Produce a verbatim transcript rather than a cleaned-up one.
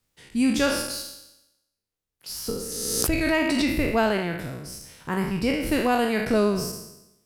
You just s- figured out, did you fit well in your clothes? And if you didn't fit well in your clothes,